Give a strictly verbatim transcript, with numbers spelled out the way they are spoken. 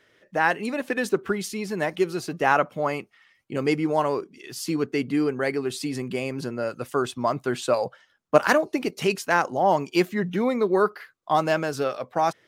that. And even if it is the preseason, that gives us a data point. You know, maybe you want to see what they do in regular season games in the, the first month or so. But I don't think it takes that long if you're doing the work on them as a, a prospect